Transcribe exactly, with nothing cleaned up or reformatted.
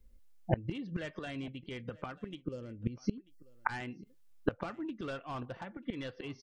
And this black line indicates the perpendicular on B C, and the perpendicular on the hypotenuse is